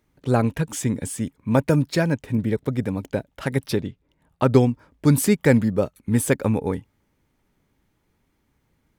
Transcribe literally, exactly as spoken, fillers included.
ꯂꯥꯡꯊꯛꯁꯤꯡ ꯑꯁꯤ ꯃꯇꯝꯆꯥꯅ ꯊꯤꯟꯕꯤꯔꯛꯄꯒꯤꯗꯃꯛꯇ ꯊꯥꯒꯠꯆꯔꯤ꯫ ꯑꯗꯣꯝ ꯄꯨꯟꯁꯤ ꯀꯟꯕꯤꯕ ꯃꯤꯁꯛ ꯑꯃ ꯑꯣꯏ꯫